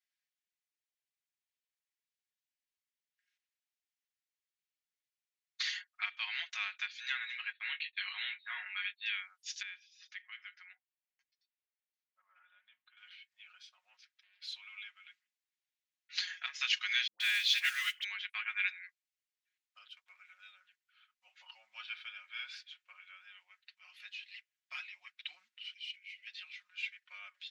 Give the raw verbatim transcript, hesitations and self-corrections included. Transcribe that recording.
Bah, apparemment, tu as tu as fini un anime récemment qui était vraiment bien, on m'avait dit, heu, c'était c'était quoi exactement? Ah bah, l'anime que j'ai fini récemment, c'était Solo Leveling. Ah ça je connais, j'ai j'ai lu le web, moi j'ai pas regardé l'anime. Ah, tu as pas regardé l'anime? Bon, par contre, moi j'ai fait l'inverse, j'ai pas regardé le web. Bah, en fait, je lis pas les webtoons, je je je vais dire, je me suis pas